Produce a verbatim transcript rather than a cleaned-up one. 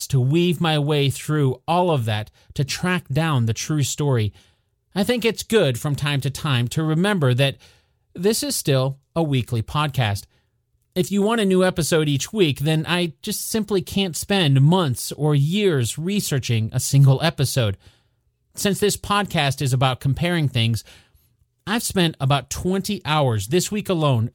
to weave my way through all of that to track down the true story, I think it's good from time to time to remember that this is still a weekly podcast. If you want a new episode each week, then I just simply can't spend months or years researching a single episode. Since this podcast is about comparing things, I've spent about twenty hours this week alone